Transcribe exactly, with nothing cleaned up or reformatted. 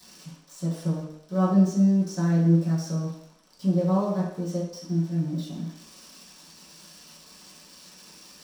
Cecil Robinson died in Newcastle to give all requisite information.